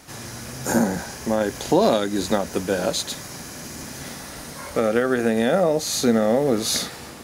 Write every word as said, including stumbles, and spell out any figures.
My plug is not the best, but everything else, you know, is